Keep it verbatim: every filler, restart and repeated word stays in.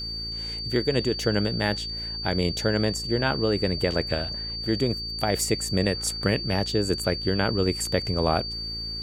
If you're going to do a tournament match, I mean, tournaments, you're not really going to get like a, if you're doing five, six minute sprint matches, it's like you're not really expecting a lot.